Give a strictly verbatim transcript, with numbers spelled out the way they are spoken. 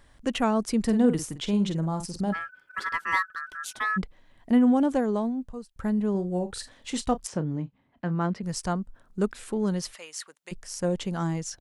The child seemed to notice the change in the master's manner, and in one of their long postprandial walks, she stopped suddenly, and mounting a stump, looked full in his face with big, searching eyes.